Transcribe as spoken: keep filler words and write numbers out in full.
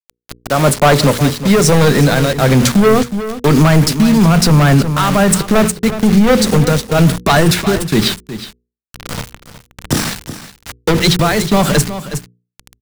Damals war ich noch nicht hier, sondern in einer Agentur und mein Team hatte meinen Arbeitsplatz dekoriert und da stand bald fertig. Und ich weiß noch, es